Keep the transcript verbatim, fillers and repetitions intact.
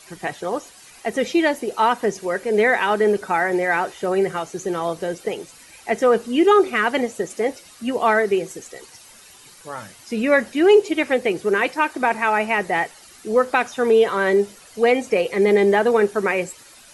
professionals. And so she does the office work, and they're out in the car, and they're out showing the houses and all of those things. And so if you don't have an assistant, you are the assistant. Right. So you are doing two different things. When I talked about how I had that workbox for me on Wednesday and then another one for my